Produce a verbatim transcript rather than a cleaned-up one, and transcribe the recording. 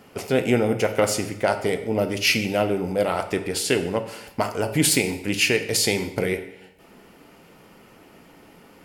io ne ho già classificate una decina, le numerate P S uno, ma la più semplice è sempre